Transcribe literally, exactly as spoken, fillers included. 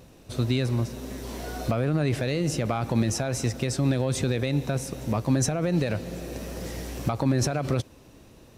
sus diezmos. Va a haber una diferencia, va a comenzar, si es que es un negocio de ventas, va a comenzar a vender, va a comenzar a proceder.